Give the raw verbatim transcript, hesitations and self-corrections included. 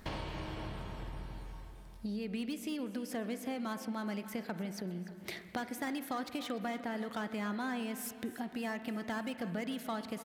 ये BBC Urdu service है। मासूमा मलिक से खबरें सुनिए। पाकिस्तानी फ़ौज के शोबा ताल्लुकात आमा आई एस पी आर के मुताबिक बड़ी फ़ौज के